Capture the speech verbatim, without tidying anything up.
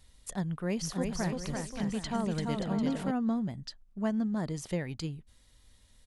Ungraceful practice can be tolerated only for a moment when the mud is very deep.